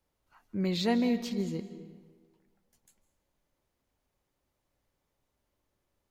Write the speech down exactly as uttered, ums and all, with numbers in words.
Mais jamais utilisé.